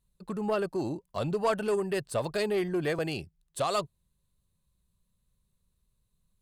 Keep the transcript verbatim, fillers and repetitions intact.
కుటుంబాలకు అందుబాటులో ఉండే చవకైన ఇళ్ళు లేవని చాలా